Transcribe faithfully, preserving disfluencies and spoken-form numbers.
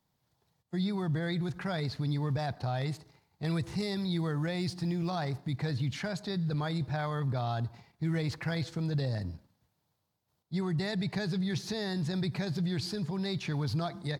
For you were buried with Christ when you were baptized, and with him you were raised to new life because you trusted the mighty power of God who raised Christ from the dead. You were dead because of your sins, and because of your sinful nature was not yet